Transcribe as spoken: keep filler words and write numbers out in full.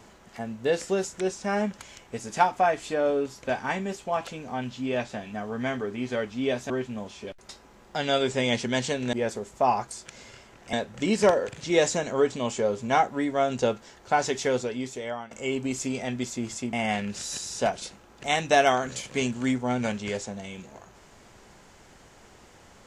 And this list this time is the top five shows that I miss watching on G S N. Now remember, these are G S N original shows. Another thing I should mention, the G S N or Fox. And these are G S N original shows, not reruns of classic shows that used to air on A B C, N B C, C B S, and such. And that aren't being rerun on G S N anymore.